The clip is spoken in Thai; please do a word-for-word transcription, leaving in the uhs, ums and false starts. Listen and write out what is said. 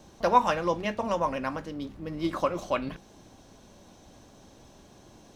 แต่ว่าหอยนางรมเนี่ยต้องระวังเลยนะมันจะมีมันมีขนขน